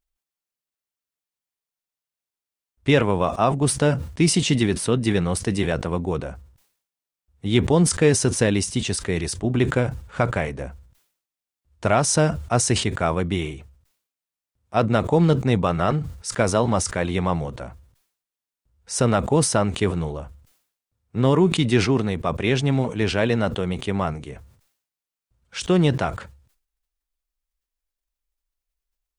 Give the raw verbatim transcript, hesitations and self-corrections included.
первого августа тысяча девятьсот девяносто девятого года. Японская социалистическая республика, Хоккайдо. Трасса Асахикава-Бей. «Однокомнатный банан», — сказал москаль Ямамото. Санако-сан кивнула. Но руки дежурной по-прежнему лежали на томике манги. «Что не так?»